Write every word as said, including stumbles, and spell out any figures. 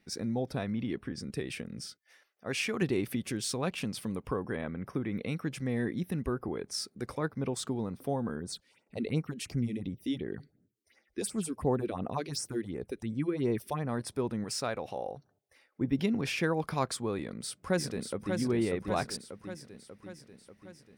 and multimedia presentations. Our show today features selections from the program, including Anchorage Mayor Ethan Berkowitz, the Clark Middle School Informers, and Anchorage Community Theater. This was recorded on August thirtieth at the U A A Fine Arts Building Recital Hall. We begin with Cheryl Cox Williams, President yes, of the president, U A A Black... President, of president, of president, of president.